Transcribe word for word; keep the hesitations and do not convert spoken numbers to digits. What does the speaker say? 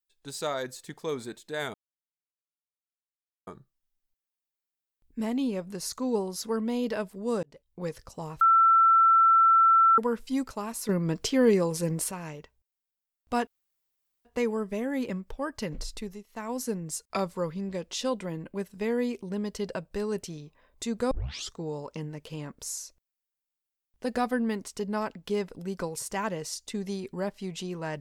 decides to close it down. Many of the schools were made of wood with cloth. There were few classroom materials inside, but they were very important to the thousands of Rohingya children with very limited ability to go to school in the camps. The government did not give legal status to the refugee-led